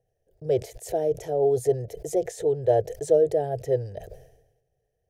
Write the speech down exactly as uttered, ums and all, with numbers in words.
mit zweitausendsechshundert Soldaten.